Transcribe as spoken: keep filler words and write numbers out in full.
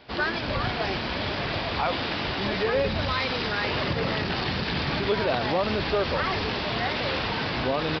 Running this way. I, you did it? The lighting right. Look at that. Run in the circle. Run in the